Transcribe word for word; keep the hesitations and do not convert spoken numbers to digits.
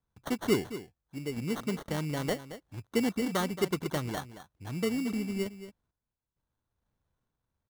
இந்த இன்வெஸ்ட்மெண்ட் ஸ்கேம்னால இத்தனை பேர் பாதிக்கப்பட்டுட்டாங்களா? நம்பவே முடியலையே.